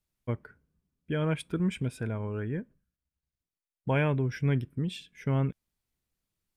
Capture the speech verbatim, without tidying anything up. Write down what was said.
Bak, bir araştırmış mesela orayı. Bayağı da hoşuna gitmiş. Şu an